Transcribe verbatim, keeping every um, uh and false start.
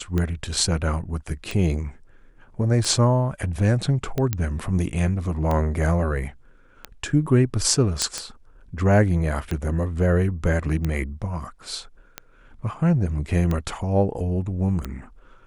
ready to set out with the king, when they saw, advancing toward them from the end of the long gallery, two great basilisks, dragging after them a very badly made box. Behind them came a tall old woman,